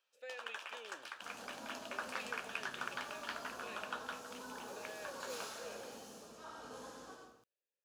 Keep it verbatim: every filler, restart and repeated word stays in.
Family Feud.